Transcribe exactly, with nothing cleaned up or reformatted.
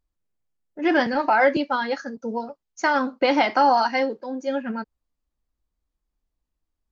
日本能玩儿的地方也很多，像北海道啊，还有东京什么的。